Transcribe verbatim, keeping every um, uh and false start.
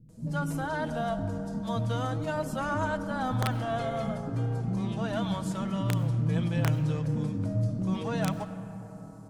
Tosala motonya sata mwana kumbo ya mosolo pembe andoku kumbo ya